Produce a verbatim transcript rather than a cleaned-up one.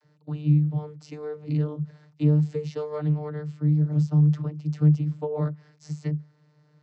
We want to reveal the official running order for Eurosong twenty twenty-four.